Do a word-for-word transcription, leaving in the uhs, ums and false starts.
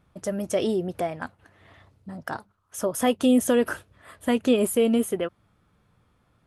めちゃめちゃいいみたいな。なんか、そう、最近それこ、最近 エスエヌエス で